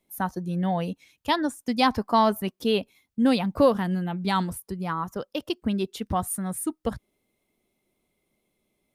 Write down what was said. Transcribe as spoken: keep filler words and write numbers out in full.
di noi, che hanno studiato cose che noi ancora non abbiamo studiato e che quindi ci possono supportare